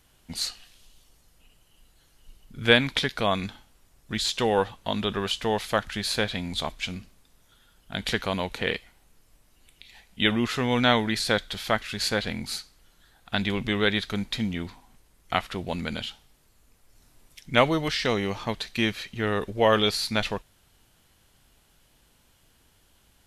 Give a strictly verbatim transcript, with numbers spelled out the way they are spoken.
Then click on Restore under the Restore Factory Settings option and click on OK. Your router will now reset to factory settings and you will be ready to continue after one minute. Now we will show you how to give your wireless network